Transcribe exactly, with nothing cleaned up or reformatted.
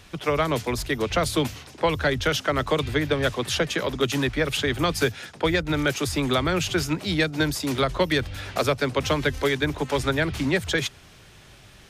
Jutro rano polskiego czasu Polka i Czeszka na kort wyjdą jako trzecie od godziny pierwszej w nocy po jednym meczu singla mężczyzn i jednym singla kobiet, a zatem początek pojedynku poznanianki nie wcześniej